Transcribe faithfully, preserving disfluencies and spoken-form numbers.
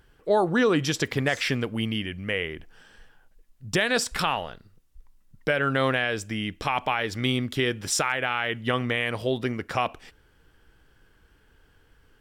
or really just a connection that we needed made. Dennis Collin, better known as the Popeyes meme kid, the side-eyed young man holding the cup.